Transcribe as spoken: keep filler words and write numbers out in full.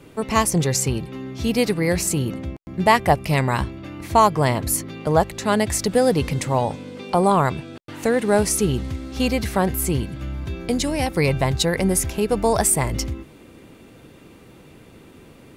passenger seat, heated rear seat, backup camera, fog lamps, electronic stability control, alarm, third row seat, heated front seat. Enjoy every adventure in this capable Ascent.